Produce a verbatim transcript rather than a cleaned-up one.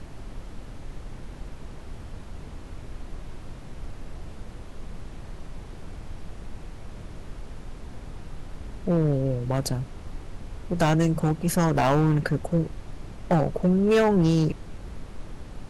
오, 맞아. 나는 거기서 나온 그 공, 어, 공룡이